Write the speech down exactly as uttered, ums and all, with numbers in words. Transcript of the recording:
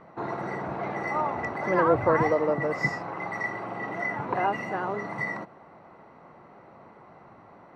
I'm going to record a little of this. Yeah, sounds.